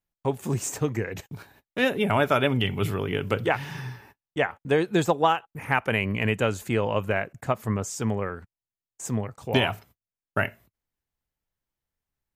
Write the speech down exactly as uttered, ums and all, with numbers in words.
hopefully still good. You know, I thought Endgame was really good, but yeah, yeah, there, there's a lot happening, and it does feel of that cut from a similar, similar cloth. Yeah, right.